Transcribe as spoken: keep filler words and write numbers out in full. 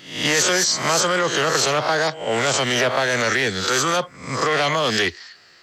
Y eso es más o menos lo que una persona paga o una familia paga en arriendo. Entonces, una, un programa donde